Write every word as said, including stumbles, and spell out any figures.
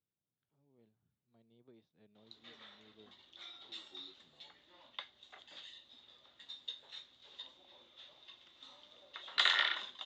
Oh well, my neighbor is a noisy neighbor.